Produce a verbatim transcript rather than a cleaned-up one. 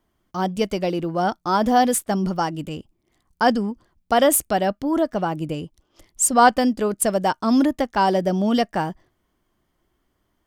ಆದ್ಯತೆಗಳಿರುವ ಆಧಾರಸ್ತಂಭವಾಗಿದೆ, ಅದು ಪರಸ್ಪರ ಪೂರಕವಾಗಿದೆ, ಸ್ವಾತಂತ್ರ್ಯೋತ್ಸವದ ಅಮೃತ ಕಾಲದ ಮೂಲಕ